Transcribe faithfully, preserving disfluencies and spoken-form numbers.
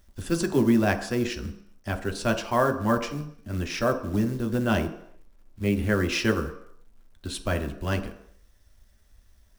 The physical relaxation, after such hard marching and the sharp wind of the night, made Harry shiver, despite his blanket.